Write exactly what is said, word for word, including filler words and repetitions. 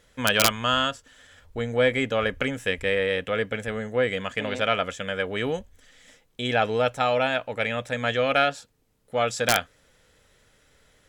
Majora's Mask, Wind Waker y Twilight Princess, que Twilight Princess y Wind Waker imagino sí. que serán las versiones de Wii U. Y la duda hasta ahora, Ocarina of Time Majora's, ¿cuál será?